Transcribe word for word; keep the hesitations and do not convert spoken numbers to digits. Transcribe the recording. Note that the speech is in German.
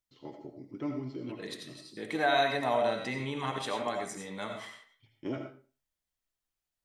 drauf gucken. Und dann holen sie immer. Richtig. Ja, genau, genau. Den Meme habe ich auch mal gesehen, ne? Ja.